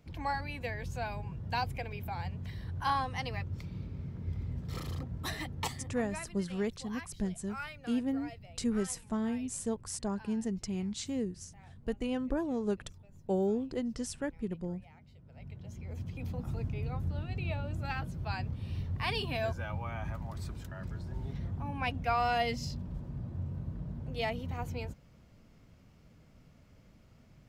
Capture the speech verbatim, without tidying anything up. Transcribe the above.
tomorrow either, so that's gonna be fun. Um, anyway. His dress was rich and expensive, even to his fine silk stockings and tan shoes. But the umbrella looked old and disreputable. But I could just hear the people clicking off the video, so that's fun. Anywho. Is that why I have more subscribers than you? Oh my gosh. Yeah, he passed me his...